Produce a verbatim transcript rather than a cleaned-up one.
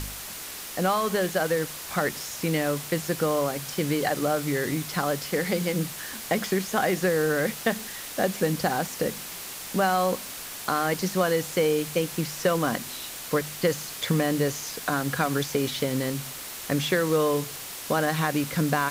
And all of those other parts, you know, physical activity. I love your utilitarian exerciser. That's fantastic. Well, uh, I just want to say thank you so much for this tremendous um, conversation. And I'm sure we'll want to have you come back